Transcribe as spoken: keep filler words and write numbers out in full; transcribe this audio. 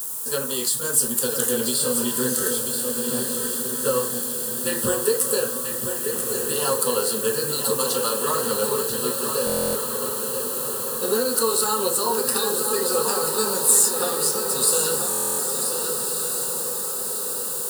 It's going to be expensive because there are going to be so many drinkers. So they predicted, they predicted the alcoholism. They didn't know too much about Ranga. They would have predicted that. And then it goes on with all the kinds of things that have limits. Comes to say.